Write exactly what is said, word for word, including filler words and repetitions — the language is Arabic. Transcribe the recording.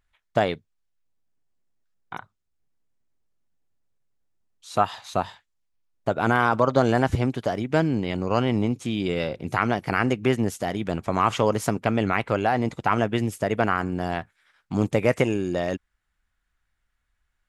طيب. آه، صح صح. طب انا برضه اللي انا فهمته تقريبا يا نوران ان انت انت عامله كان عندك بيزنس تقريبا، فما اعرفش هو لسه مكمل معاك ولا لا، ان انت كنت عامله بيزنس تقريبا عن منتجات